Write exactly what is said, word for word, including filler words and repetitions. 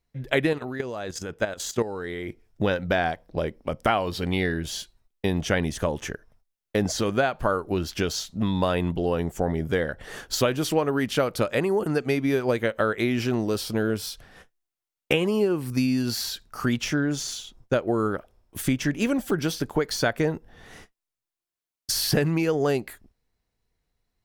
I didn't realize that that story went back like a thousand years in Chinese culture. And so that part was just mind-blowing for me there. So I just want to reach out to anyone that maybe like our Asian listeners, any of these creatures that were featured, even for just a quick second, send me a link.